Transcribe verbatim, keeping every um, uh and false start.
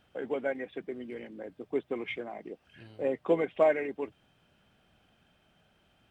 e guadagni a sette milioni e mezzo. Questo è lo scenario. Mm. Eh, come fare a riportare